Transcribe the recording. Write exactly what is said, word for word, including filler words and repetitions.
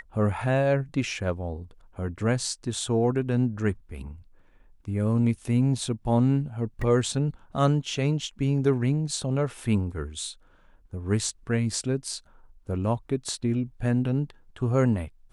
her hair disheveled, her dress disordered and dripping, the only things upon her person unchanged being the rings on her fingers, the wrist bracelets, the locket still pendant to her neck.